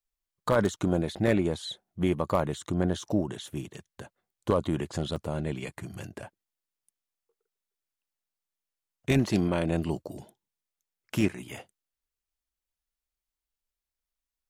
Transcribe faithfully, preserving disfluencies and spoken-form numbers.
kahdeskymmenesneljäs kahdeskymmeneskuudes viidettä tuhatyhdeksänsataaneljäkymmentä. Ensimmäinen luku. Kirje.